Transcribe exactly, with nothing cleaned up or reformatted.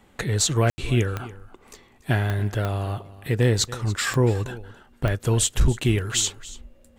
is right here, and uh, it is controlled by those two gears.